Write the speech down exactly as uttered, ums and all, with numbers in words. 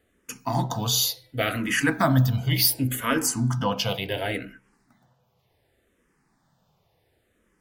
Orcus waren die Schlepper mit dem höchsten Pfahlzug deutscher Reedereien.